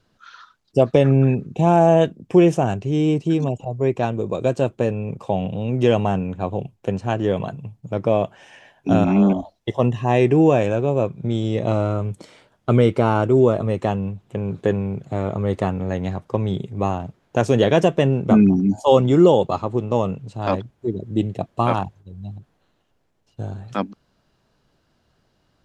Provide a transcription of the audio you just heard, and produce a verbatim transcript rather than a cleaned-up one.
จะเป็นถ้าผู้โดยสารที่ที่มาใช้บริการบ่อยๆก็จะเป็นของเยอรมันครับผมเป็นชาติเยอรมันแล้วก็เอ่ออืมมีคนไทยด้วยแล้วก็แบบมีเอ่ออเมริกาด้วยอเมริกันเป็นเป็นเอ่ออเมริกันอะไรเงี้ยครับก็มีบ้างแต่ส่วนใหญ่ก็จะเป็นแบอืบโซมนยุโรปอะครับคุณต้นใช่ครับคือแบบบินกลับบ้านครับอะไรเงี้ยครับใช่ครับ